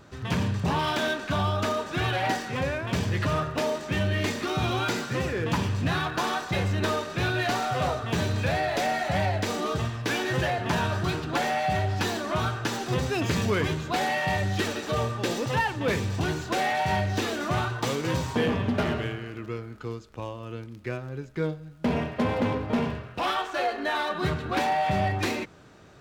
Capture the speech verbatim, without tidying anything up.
Cause Pa done got his gun. Pa said, now which way?